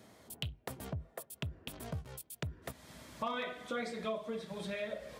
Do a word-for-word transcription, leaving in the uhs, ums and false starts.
Hi, Jason Golf Principles here.